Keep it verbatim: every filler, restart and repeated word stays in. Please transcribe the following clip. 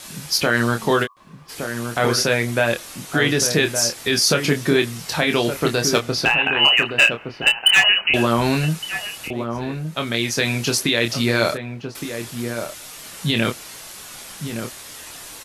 Starting recording. Starting recording. I was saying that Greatest saying Hits that is such a good title for this episode. Title for this episode. Alone, alone, amazing. Just the idea. Amazing, just the idea. You know, you know.